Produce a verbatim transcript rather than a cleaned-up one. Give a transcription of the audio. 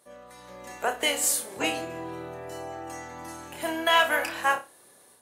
But this we can never happen.